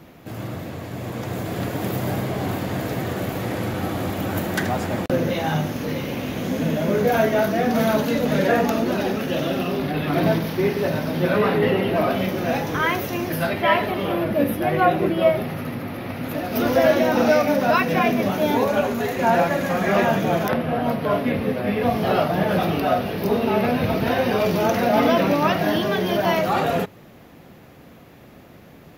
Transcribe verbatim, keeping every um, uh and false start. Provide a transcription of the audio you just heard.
बहुत ही मजे का है।